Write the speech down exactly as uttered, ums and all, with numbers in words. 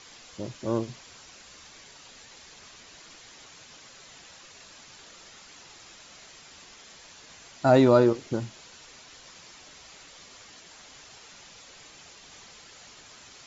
Uh-huh. ايوه ايوه فاهم.